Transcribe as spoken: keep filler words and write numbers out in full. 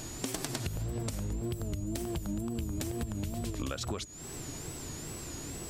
Les qüestions